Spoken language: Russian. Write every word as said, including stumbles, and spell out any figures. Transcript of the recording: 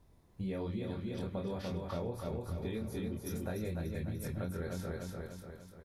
Я уверен, что под вашим руководством конференция будет в состоянии добиться прогресса.